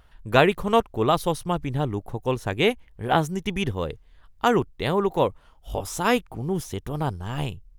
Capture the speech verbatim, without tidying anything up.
গাড়ীখনত ক'লা চশমা পিন্ধা লোকসকল চাগে ৰাজনীতিবিদ হয় আৰু তেওঁলোকৰ সঁচাই কোনো চেতনা নাই।